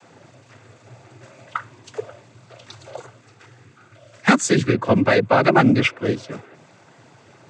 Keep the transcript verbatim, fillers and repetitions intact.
Herzlich willkommen bei Bademann-Gespräche.